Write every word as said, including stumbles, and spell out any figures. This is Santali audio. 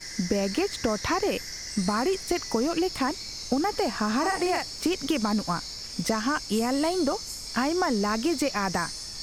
ᱵᱮᱜᱮᱡ ᱴᱚᱴᱷᱟᱨᱮ ᱵᱟᱹᱲᱤᱡ ᱥᱮᱫ ᱠᱚᱭᱚᱜ ᱞᱮᱠᱷᱟᱱ ᱚᱱᱟᱛᱮ ᱦᱟᱦᱟᱲᱟᱜ ᱨᱮᱭᱟᱜ ᱪᱮᱫ ᱜᱮ ᱵᱟᱹᱱᱩᱜᱼᱟ ᱡᱟᱦᱟᱸ ᱮᱭᱟᱨᱞᱟᱭᱤᱱ ᱫᱚ ᱟᱭᱢᱟ ᱞᱟᱜᱮᱡᱽᱼᱮ ᱟᱫᱟ ᱾